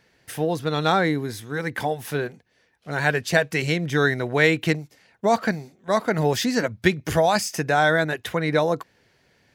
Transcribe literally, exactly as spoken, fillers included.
Forsman, I know he was really confident when I had a chat to him during the week. And Rockin' Rockin' Horse, she's at a big price today, around that twenty dollars.